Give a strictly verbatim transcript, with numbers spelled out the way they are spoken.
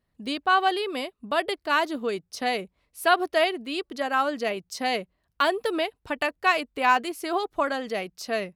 दीपावलीमे बड्ड काज होइत छै, सभतरि दीप जराओल जाइत छै, अन्तमे फटक्का इत्यादि सेहो फोड़ल जाइत छै।